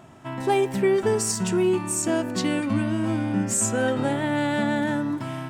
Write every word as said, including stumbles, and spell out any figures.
play through the streets of Jerusalem.